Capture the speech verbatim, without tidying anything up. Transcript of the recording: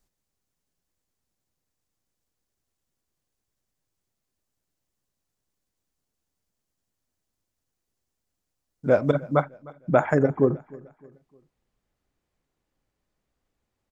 لا، بح بح بحدك كله.